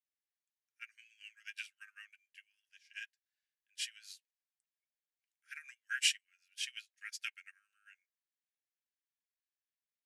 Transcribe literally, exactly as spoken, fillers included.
on Home Alone where they just run around and do all this shit. And she was, I don't know where she was, but she was dressed up in armor and